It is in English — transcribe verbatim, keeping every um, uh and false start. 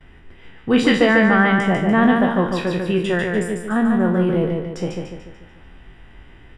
We should bear in mind that none of the hopes for the future is unrelated to